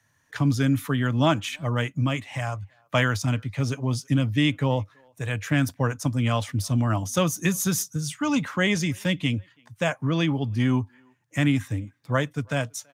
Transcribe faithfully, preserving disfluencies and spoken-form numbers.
comes in for your lunch, all right, might have virus on it because it was in a vehicle that had transported something else from somewhere else. So it's, it's this, this really crazy thinking that that really will do anything, right? That that's